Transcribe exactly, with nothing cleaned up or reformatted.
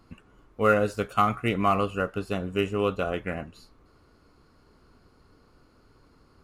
whereas the concrete models represent visual diagrams.